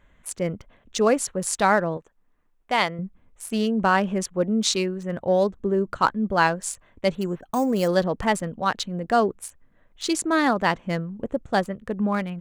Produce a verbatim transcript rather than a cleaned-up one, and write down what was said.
Joyce was startled. Then, seeing by his wooden shoes and old blue cotton blouse that he was only a little peasant watching the goats, she smiled at him with a pleasant good morning.